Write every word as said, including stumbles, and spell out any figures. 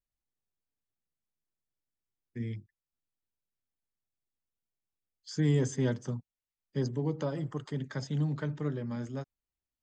Sí, sí, es cierto. Es Bogotá y porque casi nunca el problema es la